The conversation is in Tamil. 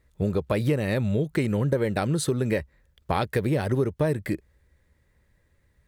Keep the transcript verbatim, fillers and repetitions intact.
உங்க பையன மூக்கை நோண்ட வேண்டாம்னு சொல்லுங்க. பாக்கவே அருவருப்பா இருக்கு.